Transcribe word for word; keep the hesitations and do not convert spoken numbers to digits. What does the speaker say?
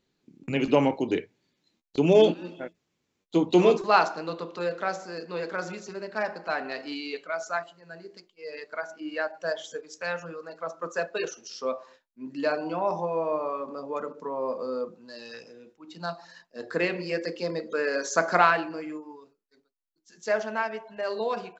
невідомо куди. Тому... Тому... Ну, от, власне, ну, тобто якраз, ну, якраз звідси виникає питання, і якраз західні аналітики, якраз і я теж це відстежую, вони якраз про це пишуть, що для нього, ми говоримо про е, Путіна, Крим є таким якби сакральною, це вже навіть не логіка